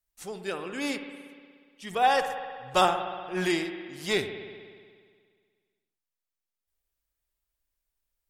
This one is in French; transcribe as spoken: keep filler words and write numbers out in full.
fondé en lui, tu vas être balayé.